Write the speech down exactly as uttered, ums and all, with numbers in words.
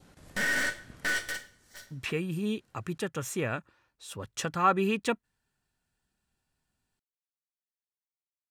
भ्यैः अपि च तस्य स्वच्छताभिः च।